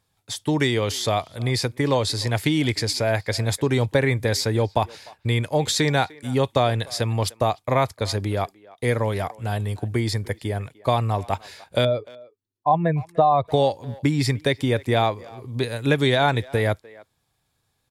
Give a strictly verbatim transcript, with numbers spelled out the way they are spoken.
studioissa, niissä tiloissa, siinä fiiliksessä, ehkä siinä studion perinteessä jopa, niin onko siinä jotain semmoista ratkaisevia eroja näin niin kuin biisintekijän kannalta? Ö, ammentaako biisintekijät ja levyjen äänittäjät